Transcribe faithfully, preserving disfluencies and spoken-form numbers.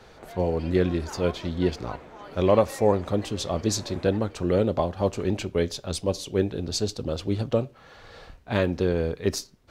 for nearly thirty years now. A lot of foreign countries are visiting Denmark to learn about how to integrate as much wind in the system as we have done. And uh, it's